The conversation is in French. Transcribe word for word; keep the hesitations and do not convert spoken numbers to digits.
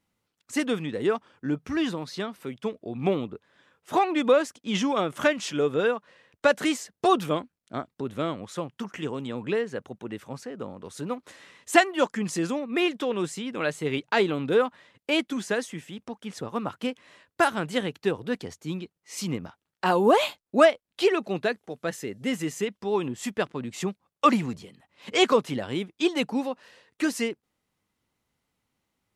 C'est devenu d'ailleurs le plus ancien feuilleton au monde. Franck Dubosc y joue un French lover, Patrice Potvin. Hein, Potvin, on sent toute l'ironie anglaise à propos des Français dans, dans ce nom. Ça ne dure qu'une saison, mais il tourne aussi dans la série Highlander, et tout ça suffit pour qu'il soit remarqué par un directeur de casting cinéma. Ah ouais ? Ouais, qui le contacte pour passer des essais pour une superproduction hollywoodienne. Et quand il arrive, il découvre que c'est